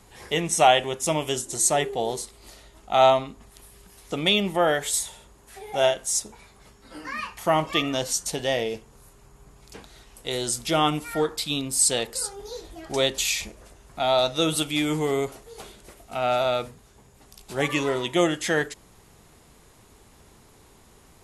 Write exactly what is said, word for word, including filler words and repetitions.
inside with some of his disciples. Um, the main verse that's prompting this today is John fourteen six, which uh, those of you who uh, regularly go to church